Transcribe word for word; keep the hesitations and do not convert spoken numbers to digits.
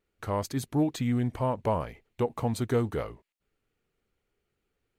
Cast is brought to you in part by dot com to go go.